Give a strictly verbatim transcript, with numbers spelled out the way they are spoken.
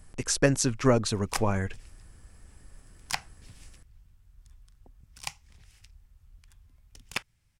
Expensive drugs are required.